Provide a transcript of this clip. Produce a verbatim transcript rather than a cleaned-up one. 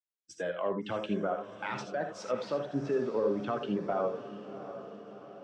Is that, are we talking about aspects of substances, or are we talking about